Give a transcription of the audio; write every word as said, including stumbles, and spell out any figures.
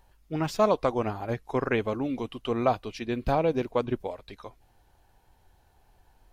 Una sala ottagonale correva lungo tutto il lato occidentale del quadriportico.